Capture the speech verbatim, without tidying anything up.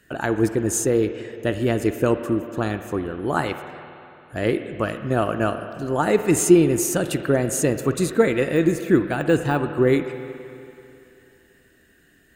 I was going to say that he has a fail-proof plan for your life, right? But no, no. Life is seen in such a grand sense, which is great. It, it is true. God does have a great